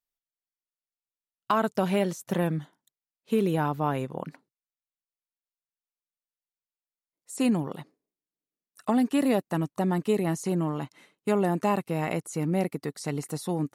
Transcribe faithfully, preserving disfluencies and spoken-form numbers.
Arto Hellström, Hiljaa vaivun. Sinulle. Olen kirjoittanut tämän kirjan sinulle, jolle on tärkeää etsiä merkityksellistä suuntaa